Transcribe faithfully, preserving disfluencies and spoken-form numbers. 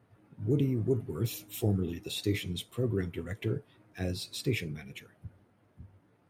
Woody Woodworth, formerly the station's program director, as station manager.